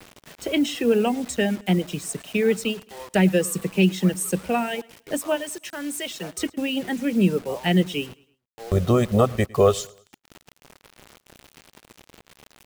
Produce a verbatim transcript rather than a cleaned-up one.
to ensure long-term energy security, diversification of supply, as well as a transition to green and renewable energy. We do it not because